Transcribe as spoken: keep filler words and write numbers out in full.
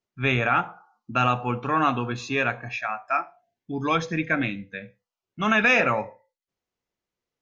Vera, dalla poltrona dove si era accasciata, urlò istericamente: – Non è vero!